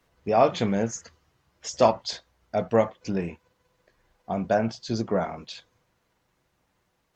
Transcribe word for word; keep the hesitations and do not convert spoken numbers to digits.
The alchemist stopped abruptly and bent to the ground.